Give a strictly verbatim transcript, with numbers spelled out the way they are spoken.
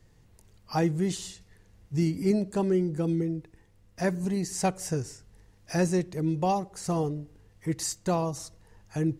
I wish the incoming government every success as it embarks on its task and